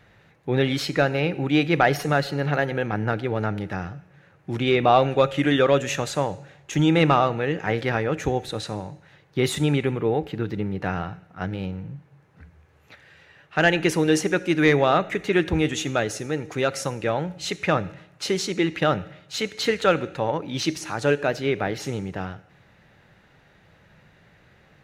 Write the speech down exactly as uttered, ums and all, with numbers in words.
오늘 이 시간에 우리에게 말씀하시는 하나님을 만나기 원합니다. 우리의 마음과 귀를 열어주셔서 주님의 마음을 알게 하여 주옵소서. 예수님 이름으로 기도드립니다. 아멘. 하나님께서 오늘 새벽 기도회와 큐티를 통해 주신 말씀은 구약성경 시편 칠십일 편 십칠 절부터 이십사 절까지의 말씀입니다.